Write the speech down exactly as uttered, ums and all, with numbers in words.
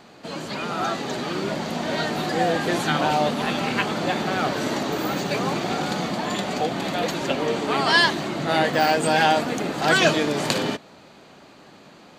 Alright guys, I have I can do this.